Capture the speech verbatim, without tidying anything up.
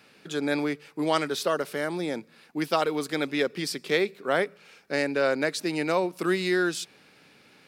And then we, we wanted to start a family, and we thought it was going to be a piece of cake, right? And uh, next thing you know, three years